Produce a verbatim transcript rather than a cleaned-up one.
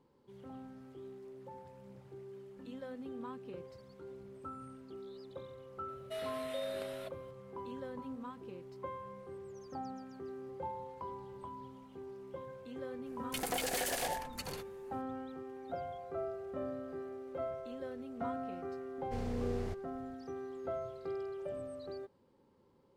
E-learning market. E-learning market. E-learning market. E-learning market.